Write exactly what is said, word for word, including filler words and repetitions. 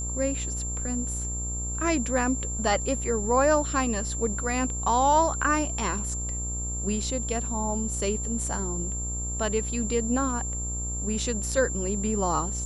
Gracious Prince, I dreamt that if your Royal Highness would grant all I asked, we should get home safe and sound, but if you did not, we should certainly be lost.